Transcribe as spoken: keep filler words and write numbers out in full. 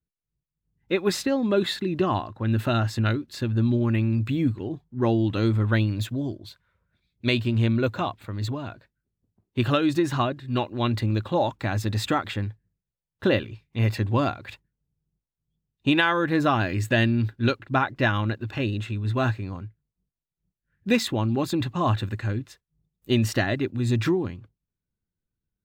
It was still mostly dark when the first notes of the morning bugle rolled over Rain's walls, making him look up from his work. He closed his H U D, not wanting the clock as a distraction. Clearly, it had worked. He narrowed his eyes, then looked back down at the page he was working on. This one wasn't a part of the codes. Instead, it was a drawing.